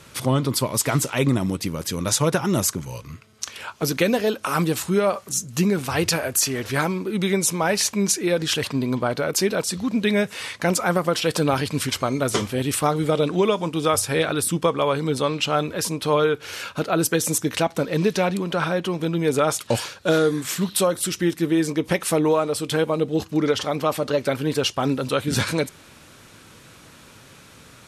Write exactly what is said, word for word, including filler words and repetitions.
Freund, und zwar aus ganz eigener Motivation. Das ist heute anders geworden. Also generell haben wir früher Dinge weitererzählt. Wir haben übrigens meistens eher die schlechten Dinge weitererzählt als die guten Dinge. Ganz einfach, weil schlechte Nachrichten viel spannender sind. Wenn ich die Frage, wie war dein Urlaub? Und du sagst, hey, alles super, blauer Himmel, Sonnenschein, Essen toll, hat alles bestens geklappt, dann endet da die Unterhaltung. Wenn du mir sagst, ähm, Flugzeug zu spät gewesen, Gepäck verloren, das Hotel war eine Bruchbude, der Strand war verdreckt, dann finde ich das spannend, an solche Sachen